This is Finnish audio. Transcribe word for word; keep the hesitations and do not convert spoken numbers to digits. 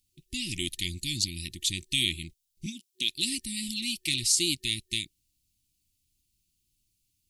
päädyitköhän kansanlähetykseen töihin. Mutta lähdetään ihan liikkeelle siitä, että